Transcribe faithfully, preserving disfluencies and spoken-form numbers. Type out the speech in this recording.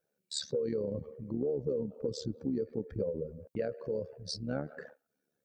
swoją głowę posypuje popiołem jako znak